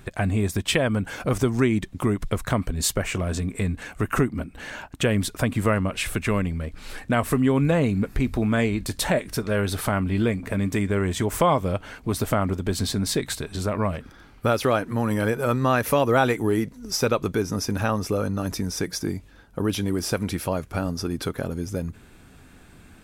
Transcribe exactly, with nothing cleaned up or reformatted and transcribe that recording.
and he is the chairman of the Reed Group of companies specialising in recruitment. James, thank you very much for joining me. Now, from your name, people may detect that there is a family link, and indeed there is. Your father was the founder of the business in the sixties, is that right? That's right. Morning, Elliot. Uh, my father, Alec Reed, set up the business in Hounslow in nineteen sixty, originally with seventy-five pounds that he took out of his then